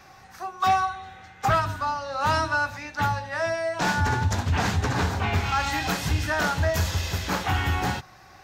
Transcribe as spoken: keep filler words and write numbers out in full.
Pra falar da vida alheia, a gente sinceramente